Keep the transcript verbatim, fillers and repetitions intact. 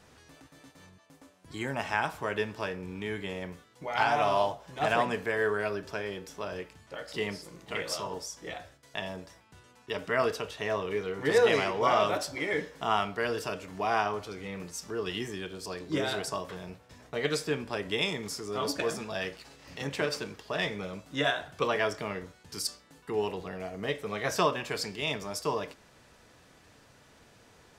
year and a half where I didn't play a new game wow. at all. Nothing. And I only very rarely played like Dark Souls games Dark Halo. Souls. Yeah. And yeah, barely touched Halo either, which really? is a game I love. Wow, that's weird. Um, barely touched WoW, which is a game that's really easy to just like lose yeah. yourself in. Like I just didn't play games because I just okay. wasn't like interested in playing them. Yeah. But like I was going to school to learn how to make them. Like I still had interest in games, and I still like